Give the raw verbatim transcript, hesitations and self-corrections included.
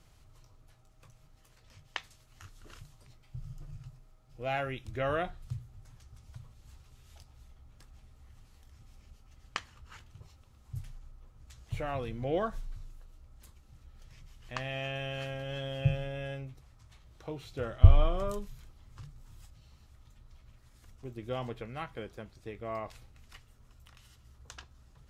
Larry Gura. Charlie Moore. And poster of with the gum, which I'm not going to attempt to take off.